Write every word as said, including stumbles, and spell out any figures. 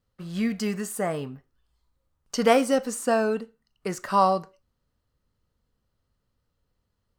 you do the same. Today's episode is called